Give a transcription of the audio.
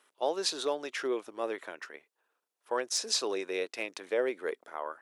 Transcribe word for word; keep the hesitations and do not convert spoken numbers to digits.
All this is only true of the mother country, for in Sicily they attained to very great power,